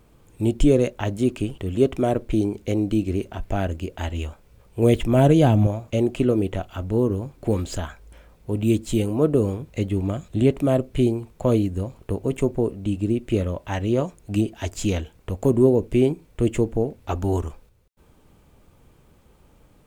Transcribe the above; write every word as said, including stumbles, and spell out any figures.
Nitiere Ajiki to liet mar piny en digri apar gi ariyo. Ng'wech mar yamo en kilomita aboro kuom saa. Odiechieng' modong' e juma, liet mar piny koidho to ochopo digri piero ariyo gi achiel, to koduogo piny to chopo aboro.